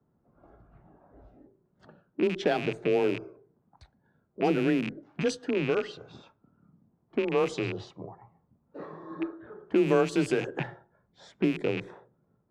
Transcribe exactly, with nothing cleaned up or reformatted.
Luke chapter four, I wanted to read just two verses. Two verses this morning. Two verses that speak of